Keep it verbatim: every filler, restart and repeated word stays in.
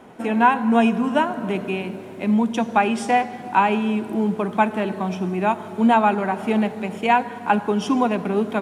No hay duda de que en muchos países hay un, por parte del consumidor una valoración especial al consumo de productos